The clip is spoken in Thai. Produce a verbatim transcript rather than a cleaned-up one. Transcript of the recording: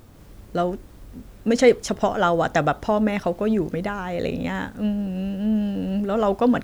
แล้วไม่ใช่เฉพาะเราอะแต่แบบพ่อแม่เขาก็อยู่ไม่ได้อะไรเงี้ยอืมแล้วเราก็เหมือน